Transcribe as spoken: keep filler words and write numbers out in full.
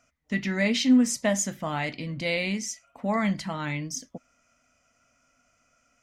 The duration was specified in days, quarantines,